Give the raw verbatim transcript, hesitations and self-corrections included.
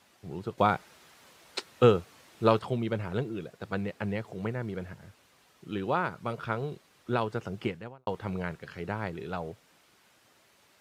ผมรู้สึกว่าเออเราคงมีปัญหาเรื่องอื่นแหละแต่ปันเนี้ยอันเนี้ยคงไม่น่ามีปัญหา หรือว่าบางครั้งเราจะสังเกตได้ว่าเราทำงานกับใครได้หรือเรา